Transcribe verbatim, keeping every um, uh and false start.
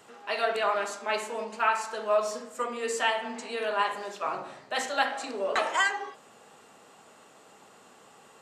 I gotta be honest, my phone class there was from year seven to year eleven as well. Best of luck to you all. Um,